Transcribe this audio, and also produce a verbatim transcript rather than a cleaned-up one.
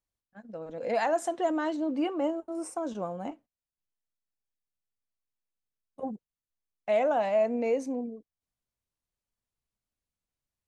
Adoro. Eu- Ela sempre é mais no dia mesmo do São João, né? Ela é mesmo.